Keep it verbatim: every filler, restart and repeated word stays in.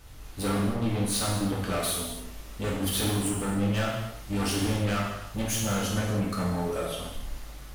Zagadnuli więc sami do klasu, jakby w celu uzupełnienia i ożywienia nieprzynależnego nikomu obrazu.